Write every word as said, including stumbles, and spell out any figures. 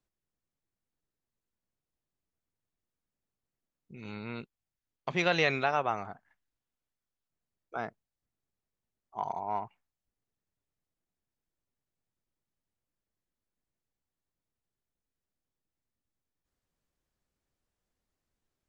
อืมเอาพี่ก็เรียนลาดกระบังอะฮะไม่อ๋อ